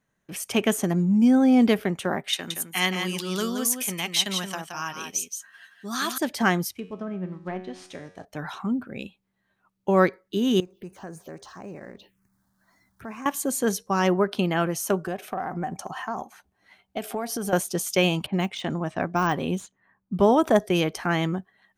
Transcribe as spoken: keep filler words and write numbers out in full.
take us in a million different directions, and, and we, we lose, lose connection, connection with, with our, our bodies. bodies. Lots of times people don't even register that they're hungry or eat because they're tired. Perhaps this is why working out is so good for our mental health. It forces us to stay in connection with our bodies, both at the time